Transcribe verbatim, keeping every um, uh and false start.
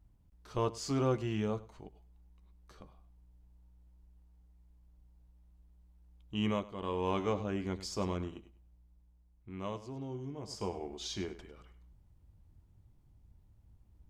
桂木弥子か。今から我が輩が貴様に謎のうまさを教えてやる。